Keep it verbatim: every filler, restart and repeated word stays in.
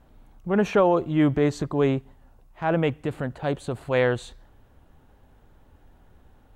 I'm going to show you basically how to make different types of flares.